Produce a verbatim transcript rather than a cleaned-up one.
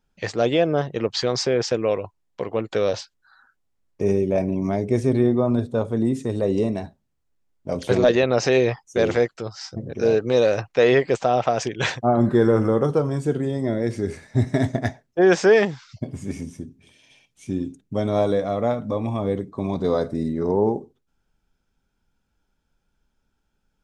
Es la hiena y la opción C es el oro. ¿Por cuál te vas? El animal que se ríe cuando está feliz es la hiena. La Es opción la D. hiena, sí, Sí, perfecto. Eh, claro. mira, te dije que estaba fácil. Aunque los loros también se ríen a veces. Sí, sí. Sí, sí, sí. Sí. Bueno, dale, ahora vamos a ver cómo te va a ti. Yo